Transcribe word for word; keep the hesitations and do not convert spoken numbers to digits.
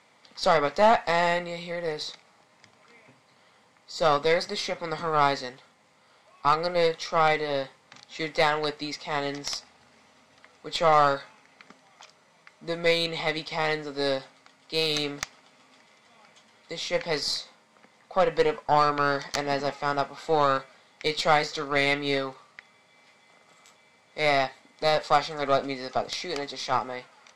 Sorry about that, and yeah, here it is. So, there's the ship on the horizon. I'm gonna try to shoot it down with these cannons, which are the main heavy cannons of the game. This ship has quite a bit of armor, and as I found out before, it tries to ram you. Yeah, that flashing red light means it's about to shoot, and it just shot me.